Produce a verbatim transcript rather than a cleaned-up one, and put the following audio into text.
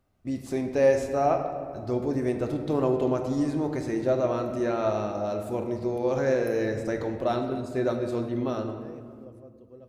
Pizzo in testa, dopo diventa tutto un automatismo che sei già davanti a- al fornitore, stai comprando, stai dando i soldi in mano.